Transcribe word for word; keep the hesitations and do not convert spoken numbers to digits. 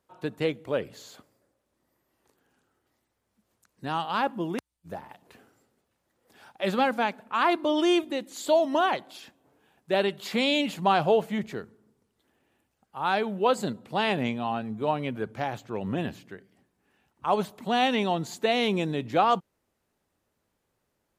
to take place. Now, I believe that. As a matter of fact, I believed it so much that it changed my whole future. I wasn't planning on going into the pastoral ministry. I was planning on staying in the job